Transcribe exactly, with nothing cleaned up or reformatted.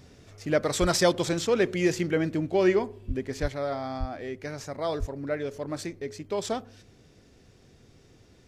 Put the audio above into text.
Si la persona se autocensó, le pide simplemente un código de que se haya, eh, que haya cerrado el formulario de forma exitosa.